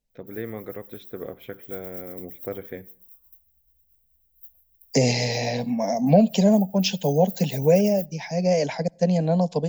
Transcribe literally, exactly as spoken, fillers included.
طب ليه ما جربتش تبقى بشكل محترف يعني؟ آه، م- ممكن انا ما اكونش طورت الهوايه دي، حاجه. الحاجه التانيه ان انا طبيعتي